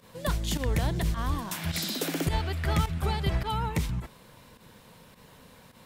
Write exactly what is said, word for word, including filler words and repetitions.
Not short on ash. Debit card, credit card.